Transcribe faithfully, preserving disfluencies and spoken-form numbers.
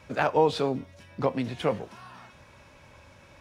That also got me into trouble.